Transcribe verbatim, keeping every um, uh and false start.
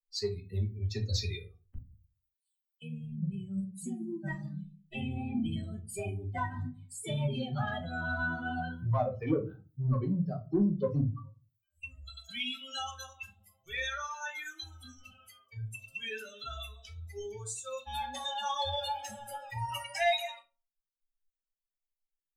serie, M ochenta serio. M ochenta, M ochenta, serie Barcelona. Barcelona, noventa punto cinco. Dream lover, where are you? With a love, oh so alone.